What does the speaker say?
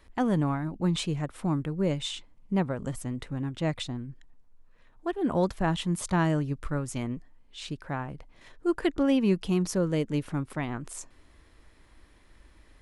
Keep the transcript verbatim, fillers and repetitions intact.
Eleanor, when she had formed a wish, never listened to an objection. "What an old-fashioned style you prose in!" she cried. "Who could believe you came so lately from France?"